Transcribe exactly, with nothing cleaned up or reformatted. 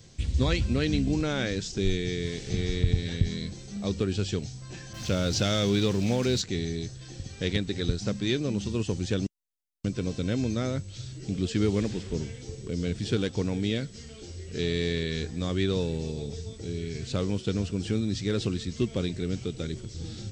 No hay, no hay ninguna este, eh, autorización. O sea, se ha oído rumores que hay gente que les está pidiendo. Nosotros oficialmente no tenemos nada. Inclusive, bueno, pues por en beneficio de la economía, eh, no ha habido, eh, sabemos, tenemos condiciones, ni siquiera solicitud para incremento de tarifa.